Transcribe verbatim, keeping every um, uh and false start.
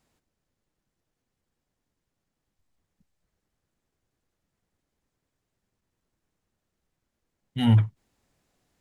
مم.